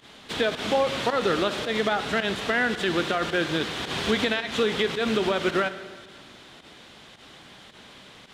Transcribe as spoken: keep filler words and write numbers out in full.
Step further, let's think about transparency with our business. We can actually give them the web address